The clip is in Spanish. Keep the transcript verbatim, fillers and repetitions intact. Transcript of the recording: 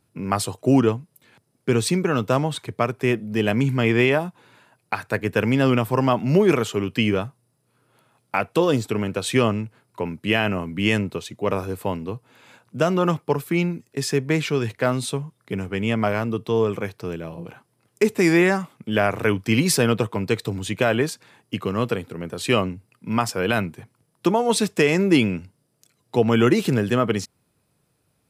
más oscuro, pero siempre notamos que parte de la misma idea hasta que termina de una forma muy resolutiva, a toda instrumentación, con piano, vientos y cuerdas de fondo, dándonos por fin ese bello descanso que nos venía amagando todo el resto de la obra. Esta idea la reutiliza en otros contextos musicales y con otra instrumentación más adelante. Tomamos este ending como el origen del tema principal.